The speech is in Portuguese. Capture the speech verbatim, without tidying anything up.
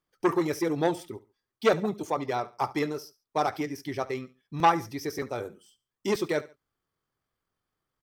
por conhecer o monstro, que é muito familiar apenas para aqueles que já têm mais de sessenta anos. Isso quer